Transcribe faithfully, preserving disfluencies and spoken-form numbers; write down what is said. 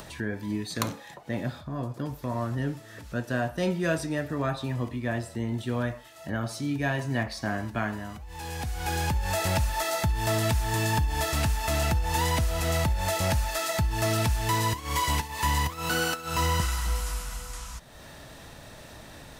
to review. So thank oh don't fall on him. But uh, thank you guys again for watching. I hope you guys did enjoy, and I'll see you guys next time. Bye now.